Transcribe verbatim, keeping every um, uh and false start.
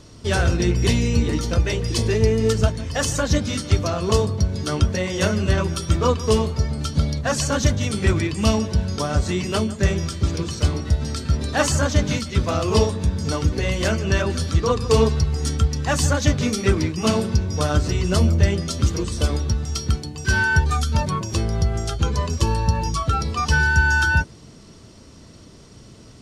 E alegria e também tristeza, essa gente de valor não tem anel de doutor. Essa gente, meu irmão, quase não tem instrução. Essa gente de valor não tem anel de doutor. Essa gente, meu irmão, quase não tem instrução.